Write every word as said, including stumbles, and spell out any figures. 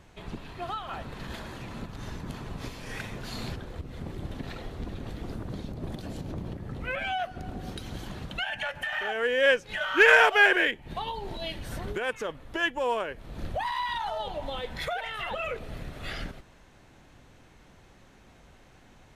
God! There he is! No! Yeah, baby! Holy crap! That's a big boy! Wow! Oh my God!